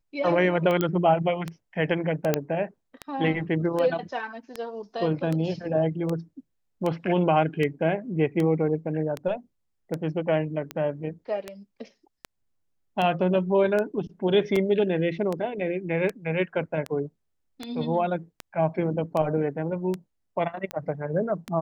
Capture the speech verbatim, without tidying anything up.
तो यार। वही मतलब मतलब उसको बार बार वो थ्रेटन करता रहता है, हाँ, लेकिन फिर भी वो फिर ना अचानक से जब होता है बोलता तो। नहीं है। फिर डायरेक्टली वो वो स्पून बाहर फेंकता है जैसे ही वो टॉयलेट करने जाता है, तो फिर उसको करंट लगता है फिर। करंट। हाँ तो मतलब वो है ना उस पूरे सीन में जो नरेशन होता है, नरेट करता है कोई, हम्म तो वो हम्म वाला काफी मतलब फाड़ू रहता है, मतलब वो फरहान ही करता है शायद, है ना।